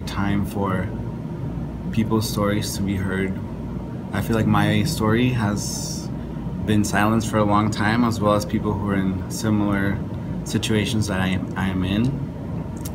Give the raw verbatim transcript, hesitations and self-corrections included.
Time for people's stories to be heard. I feel like my story has been silenced for a long time, as well as people who are in similar situations that I am, I am in.